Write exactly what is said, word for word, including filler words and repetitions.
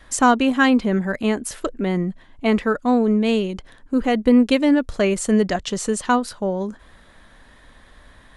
saw behind him her aunt's footman and her own maid, who had been given a place in the Duchess's household.